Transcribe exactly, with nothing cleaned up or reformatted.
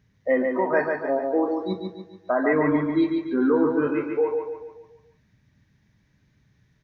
Elle correspond au site paléolithique de Laugerie Haute.